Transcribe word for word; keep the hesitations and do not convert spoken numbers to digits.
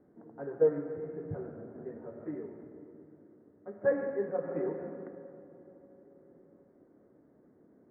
and a very deep intelligence in her field. I say in her field